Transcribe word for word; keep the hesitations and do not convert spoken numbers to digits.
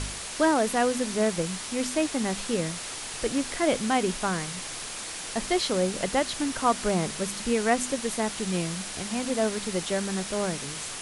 Well, as I was observing, you're safe enough here, but you've cut it mighty fine. Officially, a Dutchman called Brandt was to be arrested this afternoon and handed over to the German authorities.